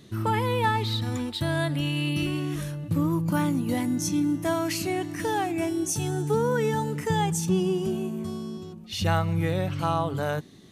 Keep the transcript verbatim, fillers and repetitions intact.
会爱上这里。不管远近都是客人，请不用客气。相约好了。